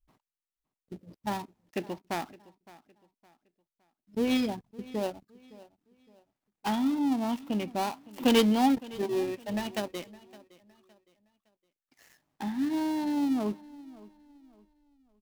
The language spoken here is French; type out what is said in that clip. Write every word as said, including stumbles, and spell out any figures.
C'est pour ça. C'est pour ça. Oui, un truc, euh, Ah non, je connais pas. Je connais le nom, mais je n'ai jamais regardé. Ah, ok.